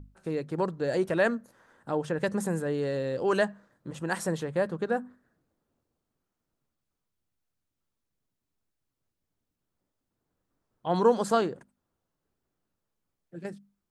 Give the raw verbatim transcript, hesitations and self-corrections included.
كي- كيبورد اي كلام، او شركات مثلا زي اولى، مش من احسن الشركات وكده. عمرهم قصير.